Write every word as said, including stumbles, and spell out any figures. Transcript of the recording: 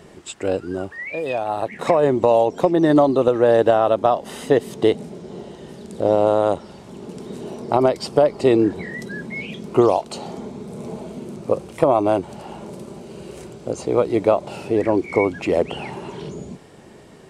Straighten though. Here you are, coin ball coming in under the radar, about fifty. Uh, I'm expecting grot. But come on then. Let's see what you got for your Uncle Jed.